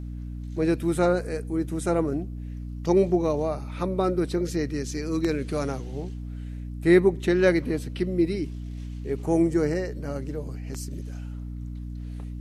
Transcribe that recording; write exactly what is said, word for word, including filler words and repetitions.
먼저 두 사람, 우리 두 사람은 동북아와 한반도 정세에 대해서 의견을 교환하고 대북 전략에 대해서 긴밀히 공조해 나가기로 했습니다.